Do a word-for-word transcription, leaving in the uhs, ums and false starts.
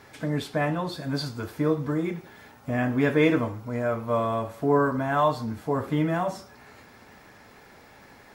Springer Spaniels, and this is the field breed, and we have eight of them. We have uh, four males and four females.